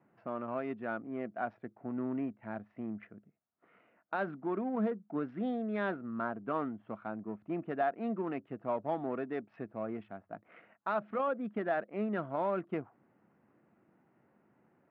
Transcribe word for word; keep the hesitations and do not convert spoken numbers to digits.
افسانه‌های جمعی عصر کنونی ترسیم شده. از گروه گزینی از مردان سخن گفتیم که در این گونه کتاب‌ها مورد ستایش هستند. افرادی که در عین حال که